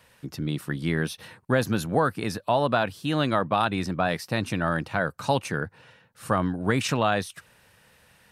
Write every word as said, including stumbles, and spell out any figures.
to me for years. Resma's work is all about healing our bodies and, by extension, our entire culture from racialized